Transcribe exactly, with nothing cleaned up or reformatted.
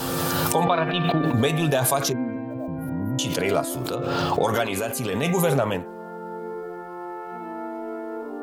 Comparativ cu mediul de afaceri și trei la sută, organizațiile neguvernamentale